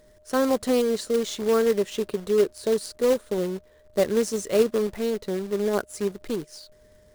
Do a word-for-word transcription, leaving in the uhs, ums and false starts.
Simultaneously she wondered if she could do it so skillfully that Missus Abram Pantin would not see the piece.